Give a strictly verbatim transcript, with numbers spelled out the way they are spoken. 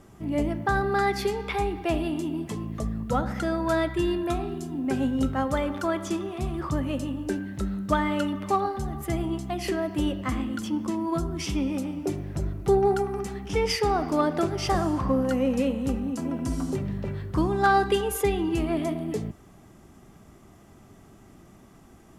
约爸妈去台北，我和我的妹妹把外婆接回。外婆最爱说的爱情故事，不知说过多少回。古老的岁月